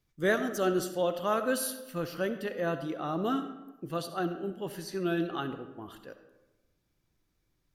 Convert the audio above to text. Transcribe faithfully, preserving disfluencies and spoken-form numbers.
Während seines Vortrages verschränkte er die Arme, was einen unprofessionellen Eindruck machte.